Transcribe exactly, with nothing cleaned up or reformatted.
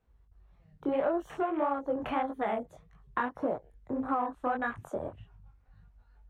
Dwi wrth fy modd yn cerdded ac yn hoff o natur.